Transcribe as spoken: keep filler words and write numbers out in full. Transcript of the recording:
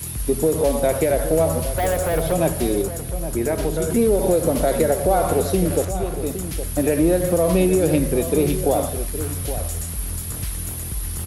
que puede contagiar a cuatro. Cada persona que, que da positivo puede contagiar a cuatro, cinco, siete. En realidad el promedio es entre tres y cuatro.